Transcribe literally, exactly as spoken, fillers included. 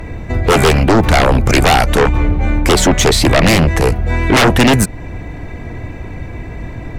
e venduta a un privato che successivamente la utilizzò